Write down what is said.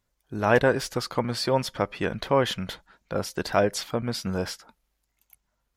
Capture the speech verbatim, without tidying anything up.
Leider ist das Kommissionspapier enttäuschend, da es Details vermissen lässt.